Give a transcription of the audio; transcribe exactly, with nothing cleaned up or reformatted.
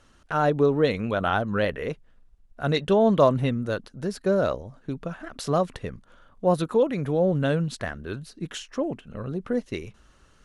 I will ring when I am ready." And it dawned on him that this girl, who perhaps loved him, was, according to all known standards, extraordinarily pretty.